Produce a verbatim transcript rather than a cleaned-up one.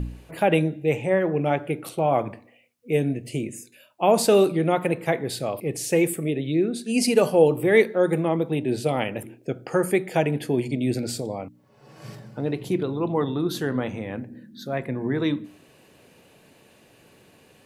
Cutting, the hair will not get clogged in the teeth. Also, you're not going to cut yourself. It's safe for me to use, easy to hold, very ergonomically designed. The perfect cutting tool you can use in a salon. I'm going to keep it a little more looser in my hand so I can really